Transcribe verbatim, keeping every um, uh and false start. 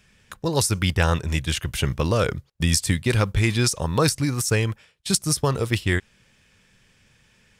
will also be down in the description below. These two GitHub pages are mostly the same, just this one over here